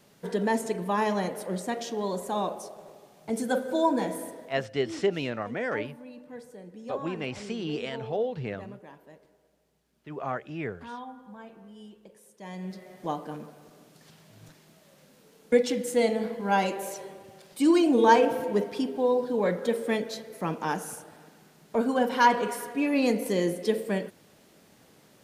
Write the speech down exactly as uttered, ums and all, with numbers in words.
of domestic violence or sexual assault, and to the fullness, as did Simeon or Mary, but we may see and hold him through our ears. How might we extend welcome? Richardson writes, doing life with people who are different from us or who have had experiences different